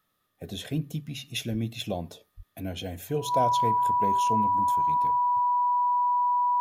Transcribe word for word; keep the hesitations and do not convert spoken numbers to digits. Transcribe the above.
Het is geen typisch islamitisch land, en er zijn veel staatsgrepen gepleegd zonder bloedvergieten.